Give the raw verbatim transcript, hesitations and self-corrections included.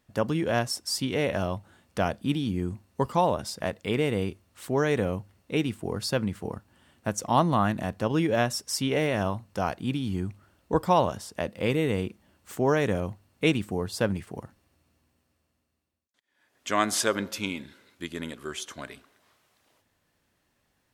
w s c a l dot e d u or call us at eight eight eight, four eight zero, eight four seven four. That's online at w s c a l dot e d u or call us at eight eight eight, four eight zero, eight four seven four. John seventeen, beginning at verse twenty.